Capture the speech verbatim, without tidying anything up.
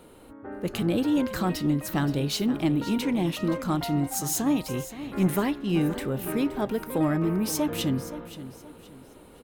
The Canadian Continence Foundation and the International Continence Society invite you to a free public forum and reception.